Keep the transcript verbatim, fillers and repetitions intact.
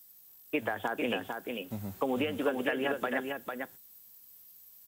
kita saat ini. Saat ini. Kemudian juga kita lihat banyak lihat banyak